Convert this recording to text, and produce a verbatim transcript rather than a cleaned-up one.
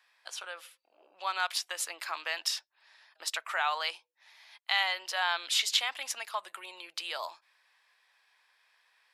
sort of one-upped this incumbent, Mister Crowley. And um, she's championing something called the Green New Deal.